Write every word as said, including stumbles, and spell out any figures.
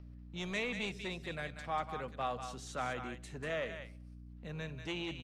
You may be thinking I'm talking about society today, and indeed